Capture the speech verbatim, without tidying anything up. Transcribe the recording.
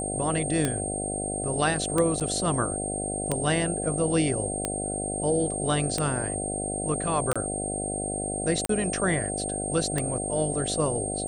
Bonnie Doon, The Last Rose of Summer, The Land of the Leal, Old Lang Syne, Le Caber. They stood entranced, listening with all their souls.